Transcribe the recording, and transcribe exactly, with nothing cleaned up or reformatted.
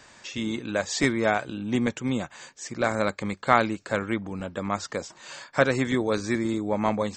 la Syria limetumia silaha la kemikali karibu na Damascus. Hata hivyo, waziri wa mambo ya